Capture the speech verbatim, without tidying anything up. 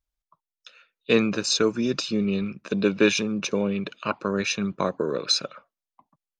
In the Soviet Union, the division joined Operation Barbarossa.